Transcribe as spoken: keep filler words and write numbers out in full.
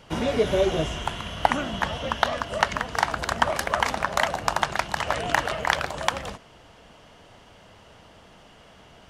Media Vegas.